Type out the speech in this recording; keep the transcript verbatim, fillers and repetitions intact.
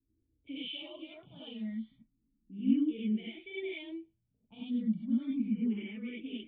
to show your players you invest in them and you're willing to do whatever it takes